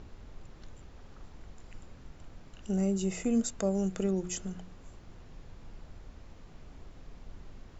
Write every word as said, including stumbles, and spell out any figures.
найди фильм с павлом прилучным